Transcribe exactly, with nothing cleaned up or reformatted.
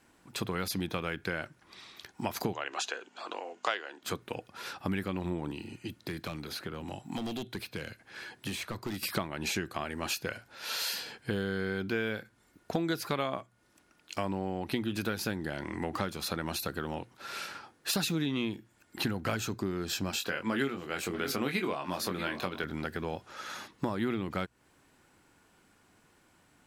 ちょっとお休みいただいて、まあ、不幸がありまして、あの海外にちょっとアメリカの方に行っていたんですけども、まあ、戻ってきて自主隔離期間がにしゅうかんありまして、えー、で今月からあの緊急事態宣言も解除されましたけども、久しぶりに昨日外食しまして、まあ、夜の外食で、その昼はまあそれなりに食べてるんだけど、まあ、夜の外食